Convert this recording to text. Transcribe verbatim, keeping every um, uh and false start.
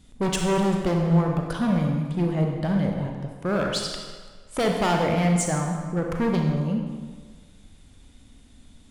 which would have been more becoming if you had done it at the first," said Father Anselm reprovingly.